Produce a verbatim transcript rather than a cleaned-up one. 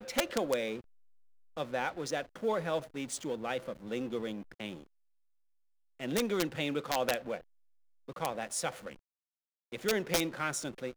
takeaway of that was that poor health leads to a life of lingering pain. And lingering pain, we call that what? We call that suffering. If you're in pain constantly,